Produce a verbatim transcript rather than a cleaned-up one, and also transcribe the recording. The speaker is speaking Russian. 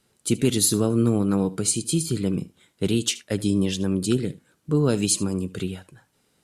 Теперь взволнованного посетителями речь о денежном деле была весьма неприятна.